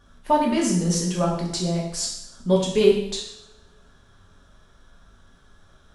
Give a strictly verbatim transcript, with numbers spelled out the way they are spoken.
Funny business, interrupted T X. Not a bit.